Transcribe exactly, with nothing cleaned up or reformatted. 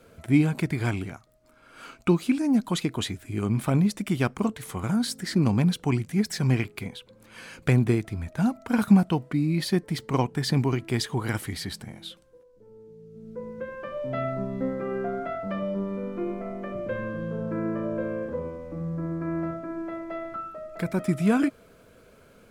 Βία και τη Γαλλία. Το χίλια εννιακόσια είκοσι δύο εμφανίστηκε για πρώτη φορά στις Ηνωμένες Πολιτείες της Αμερικής. Πέντε έτη μετά πραγματοποίησε τις πρώτες εμπορικές ηχογραφήσεις της. Κατά τη διάρκεια